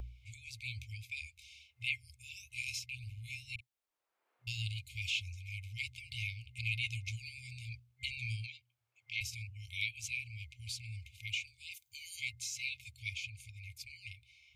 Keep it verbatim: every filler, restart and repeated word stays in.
who was being profiled, they were all asking really quality questions, and I'd write them down, and I'd either journal on them in the moment, based on where I was at in my personal and professional life, or I'd save the question for the next morning.